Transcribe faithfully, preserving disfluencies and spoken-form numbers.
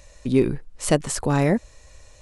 "You," said the squire.